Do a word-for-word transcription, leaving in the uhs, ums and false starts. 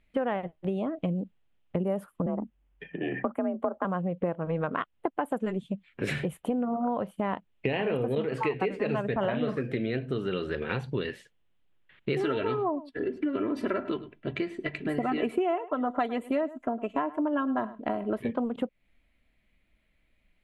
lloraría en el día de su funeral, porque me importa más mi perro, mi mamá. ¿Qué te pasas? Le dije, es que no, o sea, Claro, estás ¿no? Es que tienes que una vez al respetar los año. sentimientos de los demás, pues. Y eso lo ganó. Claro. Eso lo ganó hace rato. ¿A qué, a qué me Se van, y decía? sí, ¿eh? Cuando falleció, es como que, ah, qué mala onda, eh, lo siento mucho,